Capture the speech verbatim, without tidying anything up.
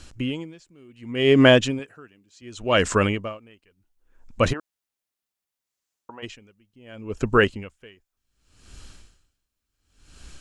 Being in this mood, you may imagine it hurt him to see his wife running about naked. But here is information that began with the breaking of faith.